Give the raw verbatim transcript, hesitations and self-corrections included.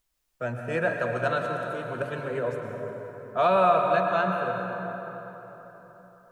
بانثيرا؟ طب وده انا شفته فين؟ وده فيلم ايه اصلا؟ اه، بلاك بانثر.